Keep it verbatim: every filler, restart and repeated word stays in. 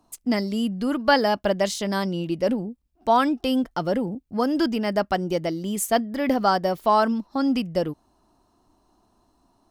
ನಲ್ಲಿ ದುರ್ಬಲ ಪ್ರದರ್ಶನ ನೀಡಿದರೂ ಪಾಂಟಿಂಗ್ ಅವರು ಒಂದು ದಿನದ ಪಂದ್ಯದಲ್ಲಿ ಸದೃಢವಾದ ಫಾರ್ಮ್ ಹೊಂದಿದ್ದರು.